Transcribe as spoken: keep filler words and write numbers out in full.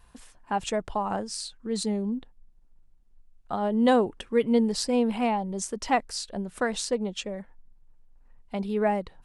after a pause, resumed. A note written in the same hand as the text and the first signature. And he read,